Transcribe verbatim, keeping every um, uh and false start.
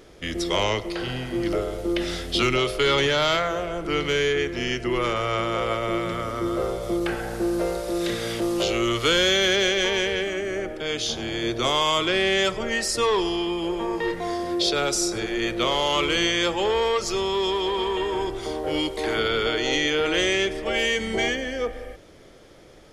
Tranquille, je ne fais rien de mes dix doigts. Je vais pêcher dans les ruisseaux, chasser dans les roseaux, ou cueillir les fruits mûrs